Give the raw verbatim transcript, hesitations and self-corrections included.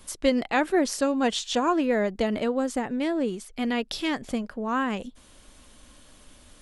It's been ever so much jollier than it was at Millie's, and I can't think why.